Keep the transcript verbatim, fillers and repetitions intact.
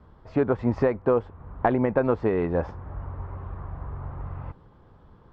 y otros insectos alimentándose de ellas.